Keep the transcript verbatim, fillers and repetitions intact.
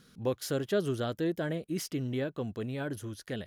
बक्सरच्या झुजांतय ताणें east India कंपनीआड झूज केलें.